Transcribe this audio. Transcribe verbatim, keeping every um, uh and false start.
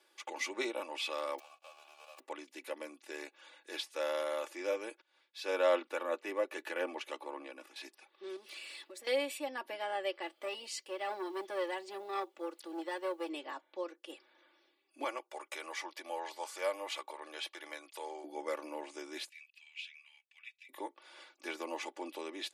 consumir, a nosa políticamente esta cidade, será a alternativa que creemos que a Coruña necesita. Mm. Vostede dicía na pegada de cartéis que era un momento de darlle unha oportunidade ao B N G. Por que? Bueno, porque nos últimos doce anos a Coruña experimentou gobernos de distinto signo político. Desde o noso punto de vista,